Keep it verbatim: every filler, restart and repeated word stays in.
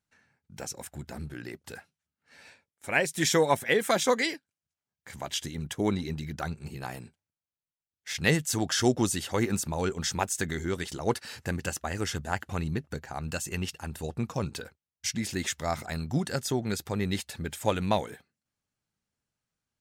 das auf Gudambel lebte. »Freist die Show auf Elfer, Schoggi?« quatschte ihm Toni in die Gedanken hinein. Schnell zog Schoko sich Heu ins Maul und schmatzte gehörig laut, damit das bayerische Bergpony mitbekam, dass er nicht antworten konnte. Schließlich sprach ein gut erzogenes Pony nicht mit vollem Maul.